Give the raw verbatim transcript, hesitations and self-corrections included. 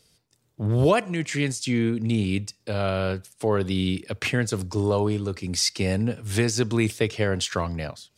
What nutrients do you need uh, for the appearance of glowy-looking skin, visibly thick hair, and strong nails?